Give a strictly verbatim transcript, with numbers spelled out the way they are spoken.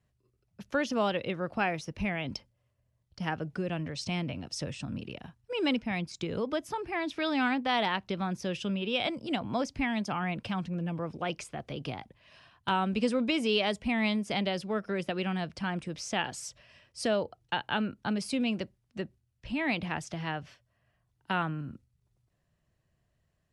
first of all, it, it requires the parent to have a good understanding of social media. I mean, many parents do, but some parents really aren't that active on social media. And, you know, most parents aren't counting the number of likes that they get um, because we're busy as parents and as workers that we don't have time to obsess. So uh, I'm I'm assuming the the parent has to have um,